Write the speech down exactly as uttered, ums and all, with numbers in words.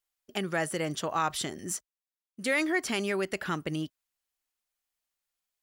and residential options. During her tenure with the company,